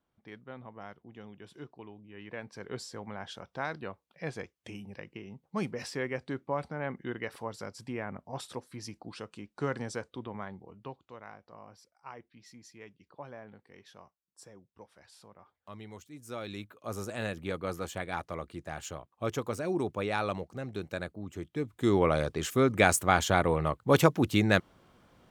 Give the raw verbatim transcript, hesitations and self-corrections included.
tétben, ha bár ugyanúgy az ökológiai rendszer összeomlása a tárgya, ez egy tényregény. Mai beszélgető partnerem Ürge Forzácz Diana asztrofizikus, aki környezettudományból doktorált, az I P C C egyik alelnöke és a C E U professzora. Ami most itt zajlik, az az energiagazdaság átalakítása. Ha csak az európai államok nem döntenek úgy, hogy több kőolajat és földgázt vásárolnak, vagy ha Putyin nem